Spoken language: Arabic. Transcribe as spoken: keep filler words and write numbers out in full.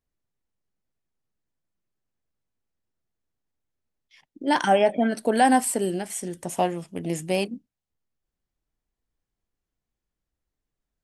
لا، هي كانت كلها نفس ال... نفس التصرف بالنسبة لي.